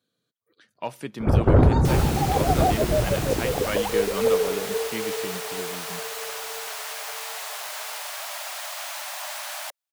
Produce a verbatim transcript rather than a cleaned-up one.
Oft wird dem so gekennzeichneten Außerleben eine zeitweilige Sonderrolle im Spielgeschehen zugewiesen.